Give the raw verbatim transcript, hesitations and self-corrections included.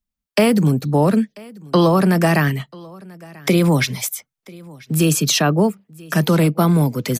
Эдмунд Борн, Лорна Гарана. Тревожность. Десять шагов, которые помогут избавиться